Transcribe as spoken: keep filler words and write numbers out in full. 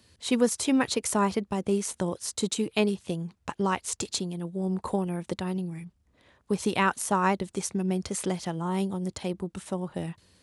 She was too much excited by these thoughts to do anything but light stitching in a warm corner of the dining room, with the outside of this momentous letter lying on the table before her.